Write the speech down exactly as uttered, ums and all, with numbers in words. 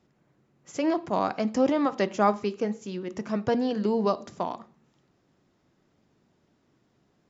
Singapore and told him of the job vacancy with the company Lu worked for